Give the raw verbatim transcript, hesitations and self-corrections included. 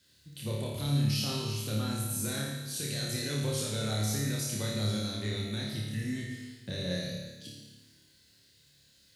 qui ne va pas prendre une chance justement en se disant ce gardien-là va se relancer lorsqu'il va être dans un environnement qui est plus, euh, qui,